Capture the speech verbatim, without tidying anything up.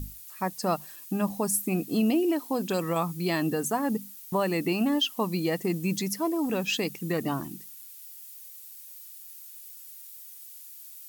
حتی نخستین ایمیل خود را راه بیاندازد، والدینش هویت دیجیتال او را شکل دادند.